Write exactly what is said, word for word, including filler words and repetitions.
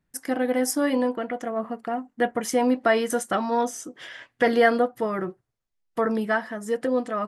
Es que regreso y no encuentro trabajo acá. De por sí en mi país estamos peleando por, por migajas. Yo tengo un trabajo